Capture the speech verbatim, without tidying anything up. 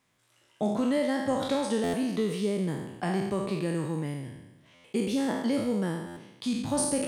On connaît l'importance de la ville de Vienne à l'époque gallo-romaine. Eh bien, les Romains, qui prospectaient